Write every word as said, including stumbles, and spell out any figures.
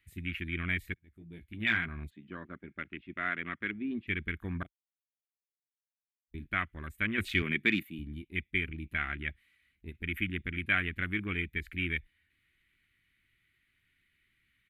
Si dice di non essere fubertiniano, non si gioca per partecipare ma per vincere, per combattere il tappo alla stagnazione, per i figli e per l'Italia. E per i figli e per l'Italia, tra virgolette, scrive: